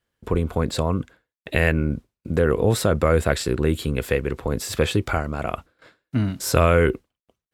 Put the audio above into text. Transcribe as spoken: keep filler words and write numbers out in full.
putting points on, and they're also both actually leaking a fair bit of points, especially Parramatta. Mm. So